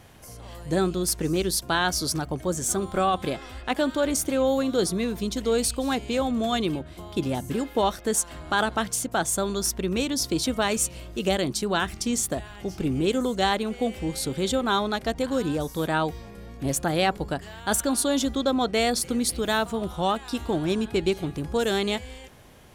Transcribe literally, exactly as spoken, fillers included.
Dando os primeiros passos na composição própria, a cantora estreou em dois mil e vinte e dois com um E P homônimo, que lhe abriu portas para a participação nos primeiros festivais e garantiu à artista o primeiro lugar em um concurso regional na categoria autoral. Nesta época, as canções de Duda Modesto misturavam rock com M P B contemporânea,